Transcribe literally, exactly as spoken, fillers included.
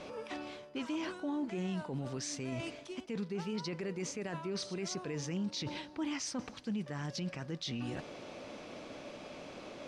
Viver com alguém como você é ter o dever de agradecer a Deus por esse presente, por essa oportunidade em cada dia.